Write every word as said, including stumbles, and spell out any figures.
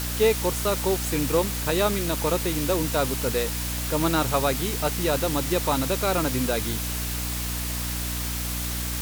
K Korsakoff syndrome ಥಯಾಮಿನ್ನ ಕೊರತೆಯಿಂದ ಉಂಟಾಗುತ್ತದೆ, ಗಮನಾರ್ಹವಾಗಿ ಅತಿಯಾದ ಮದ್ಯಪಾನದ ಕಾರಣದಿಂದಾಗಿ.